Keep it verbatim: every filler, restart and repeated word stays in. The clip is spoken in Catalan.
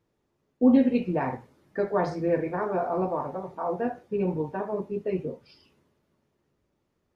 Un abric llarg, que quasi li arribava a la vora de la falda, li envoltava el pit airós.